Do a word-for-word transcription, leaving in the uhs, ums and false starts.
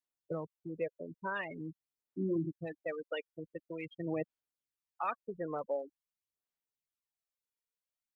hospital two different times because there was like some situation with oxygen levels.